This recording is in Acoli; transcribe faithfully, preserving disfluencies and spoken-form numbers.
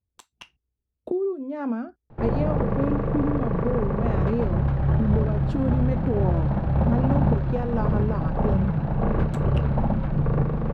Kulu nyama aye obedo kulu mabor me aryo i lobo acholi me two ma lum bene tye alokalok piny.